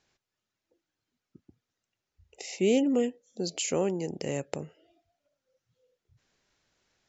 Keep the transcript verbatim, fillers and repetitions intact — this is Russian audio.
фильмы с джонни деппом